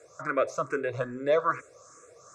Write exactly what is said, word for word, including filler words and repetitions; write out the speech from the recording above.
talking about something that had never